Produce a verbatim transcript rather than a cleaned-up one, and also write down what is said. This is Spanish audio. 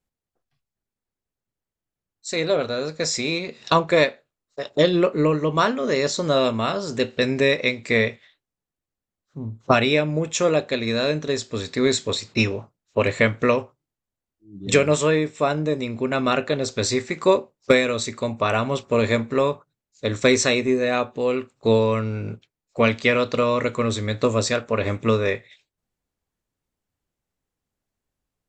Sí, la verdad es que sí, aunque el- lo, lo lo malo de eso nada más depende en que varía mucho la calidad entre dispositivo y dispositivo. Por ejemplo, yo no Ya. soy fan de ninguna marca en específico, pero si comparamos, por ejemplo, el Face I D de Apple con cualquier otro reconocimiento facial, por ejemplo, de